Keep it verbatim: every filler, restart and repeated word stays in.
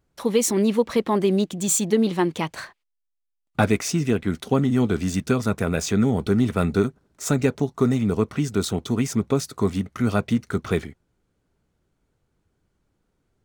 trouver son niveau pré-pandémique d'ici deux mille vingt-quatre. Avec six virgule trois millions de visiteurs internationaux en deux mille vingt-deux, Singapour connaît une reprise de son tourisme post-Covid plus rapide que prévu.